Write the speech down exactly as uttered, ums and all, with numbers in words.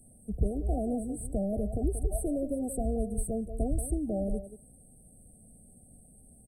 cinquenta anos de história, como está sendo organizar uma edição tão simbólica?